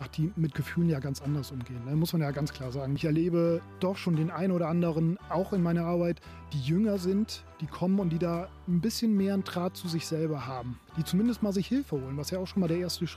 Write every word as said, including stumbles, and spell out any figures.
ach, die mit Gefühlen ja ganz anders umgehen. Da muss man ja ganz klar sagen. Ich erlebe doch schon den einen oder anderen, auch in meiner Arbeit, die jünger sind, die kommen und die da ein bisschen mehr einen Draht zu sich selber haben. Die zumindest mal sich Hilfe holen, was ja auch schon mal der erste Schritt